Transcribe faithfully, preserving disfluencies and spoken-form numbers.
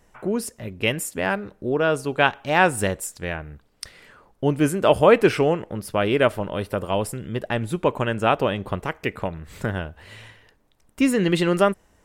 Akkus ergänzt werden oder sogar ersetzt werden. Und wir sind auch heute schon, und zwar jeder von euch da draußen, mit einem Superkondensator in Kontakt gekommen. Die sind nämlich in unseren